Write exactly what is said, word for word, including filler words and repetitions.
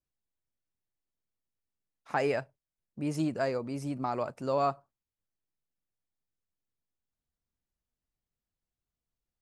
حقيقة. بيزيد، ايوه بيزيد مع الوقت اللي هو.